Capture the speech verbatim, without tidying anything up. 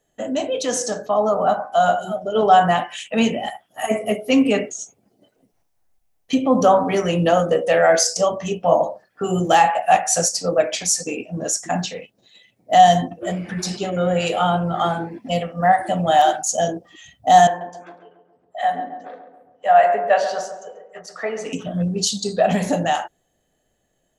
maybe just to follow up a, a little on that. I mean, I, I think it's, people don't really know that there are still people who lack access to electricity in this country, and, and particularly on, on Native American lands. And, and, and you know, I think that's just, it's crazy. I mean, we should do better than that.